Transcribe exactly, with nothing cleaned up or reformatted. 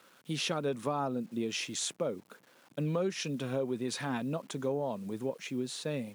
He shuddered violently as she spoke, and motioned to her with his hand not to go on with what she was saying.